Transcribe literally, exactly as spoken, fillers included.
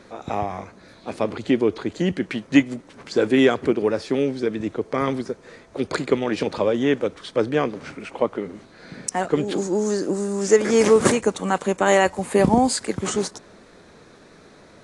à, à fabriquer votre équipe. Et puis dès que vous, vous avez un peu de relations, vous avez des copains, vous avez compris comment les gens travaillaient, bah, tout se passe bien. Donc je, je crois que... Alors, comme vous, vous, vous aviez évoqué, quand on a préparé la conférence, quelque chose